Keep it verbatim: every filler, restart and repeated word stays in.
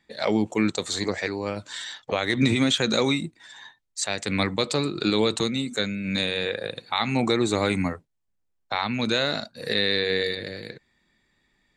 أوي كل تفاصيله حلوة. وعجبني فيه مشهد أوي ساعة ما البطل اللي هو توني كان آه، عمه جاله زهايمر. فعمه ده آه،